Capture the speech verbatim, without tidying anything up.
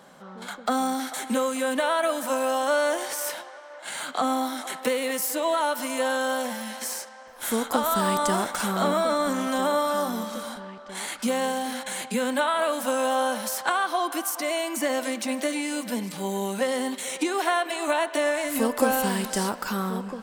Uh, no, you're not over us. Uh, baby, it's so obvious. Vocalfy dot com. Oh, no. Yeah, you're not over us. I hope it stings every drink that you've been pouring. You had me right there in your grasp. Vocalfy dot com.